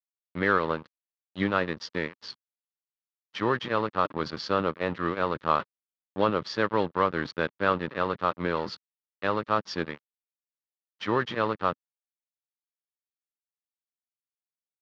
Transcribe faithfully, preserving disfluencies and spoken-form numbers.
Maryland, United States. George Ellicott was a son of Andrew Ellicott, one of several brothers that founded Ellicott Mills, Ellicott City. George Ellicott